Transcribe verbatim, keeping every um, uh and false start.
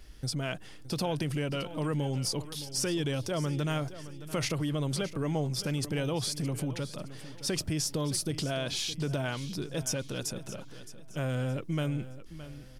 som är totalt influerade av Ramones och säger det att ja, men den här första skivan de släpper, Ramones, den inspirerade oss till att fortsätta. Sex Pistols, The Clash, The Damned, et cetera et cetera. Uh, men